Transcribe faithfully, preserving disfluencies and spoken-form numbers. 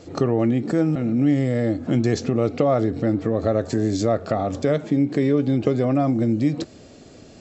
Cronică nu e îndestulătoare pentru a caracteriza cartea, fiindcă eu dintotdeauna am gândit